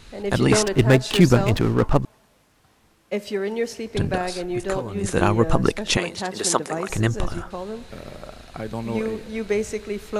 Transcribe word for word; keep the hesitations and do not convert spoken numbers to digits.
At least it made Cuba into a republic. If you're in your sleeping bag and you don't use that our republic changed into something like an empire. Uh, I don't know. You, you basically float